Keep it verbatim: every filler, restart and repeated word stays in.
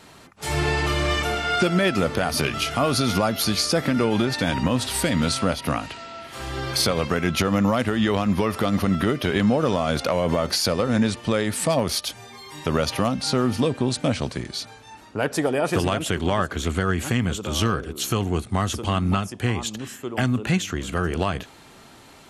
The Mädler Passage houses Leipzig's second oldest and most famous restaurant. Celebrated German writer Johann Wolfgang von Goethe immortalized Auerbach's cellar in his play Faust. The restaurant serves local specialties. The Leipzig Lark is a very famous dessert. It's filled with marzipan nut paste, and the pastry is very light.